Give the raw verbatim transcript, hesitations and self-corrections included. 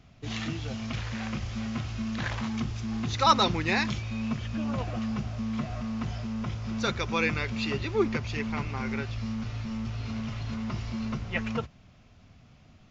Szkoda mu, nie? Szkoda. Co, Kaparyna jak przyjedzie? Wujka przyjechałem nagrać. Jak to